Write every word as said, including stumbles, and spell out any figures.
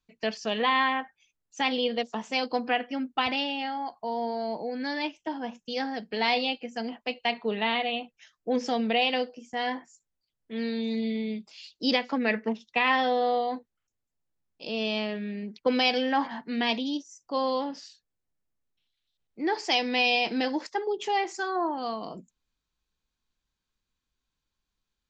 protector solar, salir de paseo, comprarte un pareo o uno de estos vestidos de playa que son espectaculares, un sombrero quizás, mm, ir a comer pescado, em, comer los mariscos. No sé, me, me gusta mucho eso.